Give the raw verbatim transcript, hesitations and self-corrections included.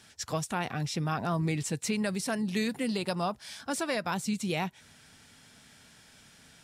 skråstreg arrangementer og melde sig til, når vi sådan løbende lægger dem op. Og så vil jeg bare sige til jer,